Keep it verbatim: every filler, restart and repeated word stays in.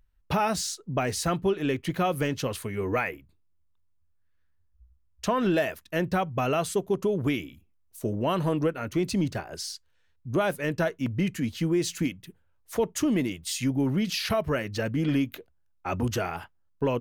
Pass by Sample Electrical Ventures for your ride. Turn left, enter Bala Sokoto Way for one hundred twenty meters. Drive enter Ibitu Ikiwe Street. For two minutes, you go reach ShopRite Jabi Lake, Abuja. Plot